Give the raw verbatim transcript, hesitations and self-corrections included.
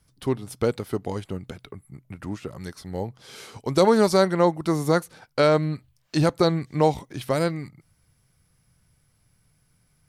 tot ins Bett, dafür brauche ich nur ein Bett und eine Dusche am nächsten Morgen. Und da muss ich noch sagen, genau, gut, dass du sagst, ähm, ich habe dann noch, ich war dann